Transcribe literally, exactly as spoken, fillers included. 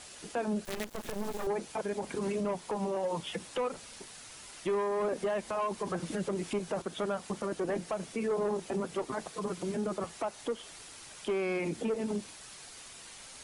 en esta segunda vuelta tenemos que unirnos como sector. Yo ya he estado en conversaciones con distintas personas justamente del partido, de nuestro pacto, pero también de otros pactos que quieren